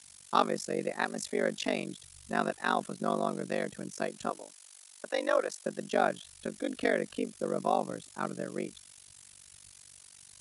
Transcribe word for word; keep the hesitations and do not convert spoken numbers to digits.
Obviously, the atmosphere had changed now that Alf was no longer there to incite trouble, but they noticed that the judge took good care to keep the revolvers out of their reach.